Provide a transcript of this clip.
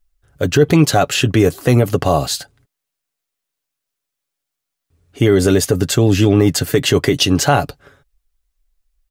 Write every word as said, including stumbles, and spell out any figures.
A dripping tap should be a thing of the past. Here is a list of the tools you'll need to fix your kitchen tap.